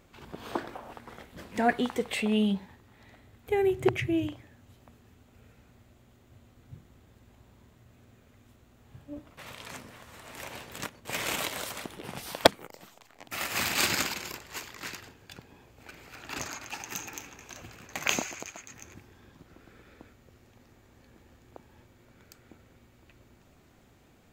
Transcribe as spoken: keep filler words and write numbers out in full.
Don't eat the tree. Don't eat the tree.